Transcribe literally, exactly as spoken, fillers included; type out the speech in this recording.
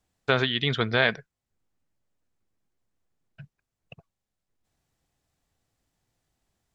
但是一定存在的。